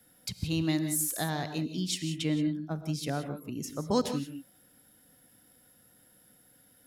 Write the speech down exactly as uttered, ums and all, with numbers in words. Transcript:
to payments uh, in each region of these geographies for both regions.